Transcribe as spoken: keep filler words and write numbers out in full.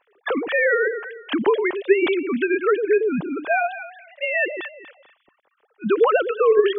Compared to what we've seen from the different businesses in the past, and the one story